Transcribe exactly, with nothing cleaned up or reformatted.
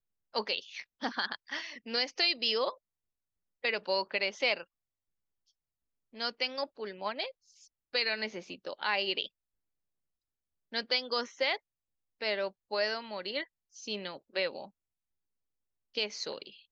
Ok. No estoy vivo, pero puedo crecer. No tengo pulmones, pero necesito aire. No tengo sed, pero puedo morir si no bebo. ¿Qué soy?